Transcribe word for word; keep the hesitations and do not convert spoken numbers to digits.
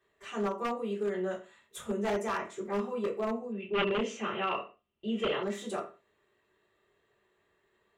看到关乎一个人的存在价值，然后也关乎于我们想要以怎样的视角